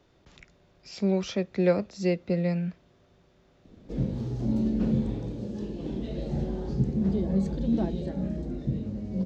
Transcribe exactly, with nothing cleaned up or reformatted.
слушать лед зеппелин